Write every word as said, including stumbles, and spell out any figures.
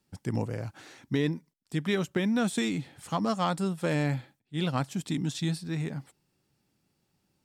det må være. Men det bliver jo spændende at se fremadrettet, hvad hele retssystemet siger til det her.